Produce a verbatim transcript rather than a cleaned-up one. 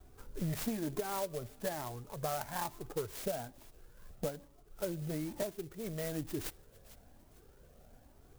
you see the Dow was down about a half a percent, but uh, the S and P managed to